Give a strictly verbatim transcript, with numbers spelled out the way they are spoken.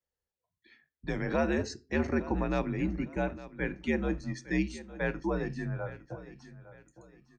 De vegades és recomanable indicar per què no existeix pèrdua de generalitat.